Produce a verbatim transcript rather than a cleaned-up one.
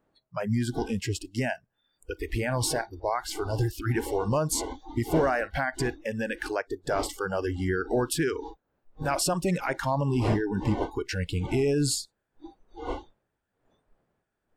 my musical interest again. But the piano sat in the box for another three to four months before I unpacked it, and then it collected dust for another year or two. Now, something I commonly hear when people quit drinking is,